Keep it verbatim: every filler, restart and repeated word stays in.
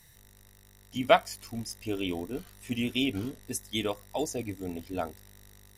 Die Wachstumsperiode für die Reben ist jedoch außergewöhnlich lang.